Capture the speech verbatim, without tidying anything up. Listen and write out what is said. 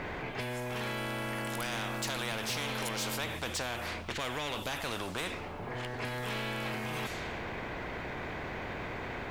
Wow, totally out of tune chorus effect, but uh, if I roll it back a little bit,